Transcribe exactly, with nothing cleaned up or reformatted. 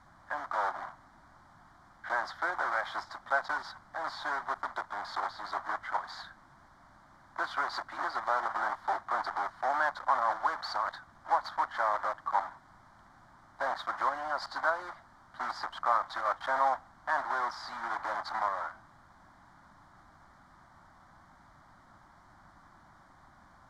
and golden. Transfer the rashers to platters and serve with the dipping sauces of your choice. This recipe is available in full printable format on our website, what's for chow dot com. Thanks for joining us today. Please subscribe to our channel, and we'll see you again tomorrow.